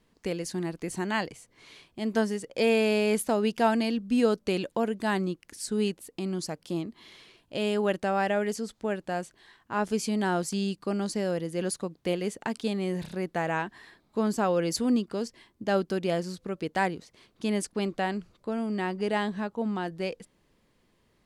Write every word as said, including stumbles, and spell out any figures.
hoteles son artesanales. Entonces, eh, está ubicado en el Biohotel Organic Suites en Usaquén. Eh, Huerta Bar abre sus puertas a aficionados y conocedores de los cócteles, a quienes retará con sabores únicos de autoría de sus propietarios, quienes cuentan con una granja con más de